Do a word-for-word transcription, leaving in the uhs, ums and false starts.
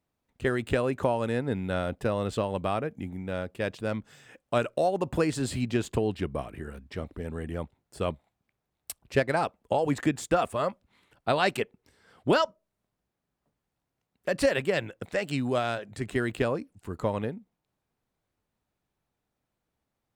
Kerry Kelly calling in and uh, telling us all about it. You can uh, catch them at all the places he just told you about here at Junkman Radio. So check it out. Always good stuff, huh? I like it. Well, that's it. Again, thank you uh, to Kerry Kelly for calling in.